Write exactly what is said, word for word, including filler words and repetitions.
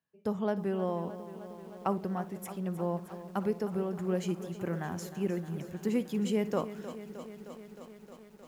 tohle bylo automatický, nebo aby to bylo důležitý pro nás v té rodině, protože tím, že je to